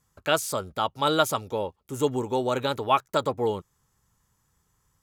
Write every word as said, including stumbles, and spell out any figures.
म्हाका संताप मारला सामको तुजो भुरगो वर्गांत वागता तो पळोवन.